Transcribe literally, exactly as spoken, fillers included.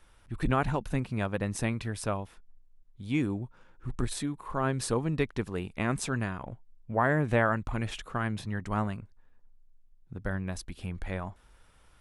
You could not help thinking of it and saying to yourself, "You, who pursue crime so vindictively, answer now. Why are there unpunished crimes in your dwelling?" The Baroness became pale.